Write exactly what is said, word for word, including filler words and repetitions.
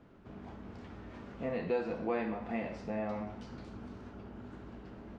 and it doesn't weigh my pants down.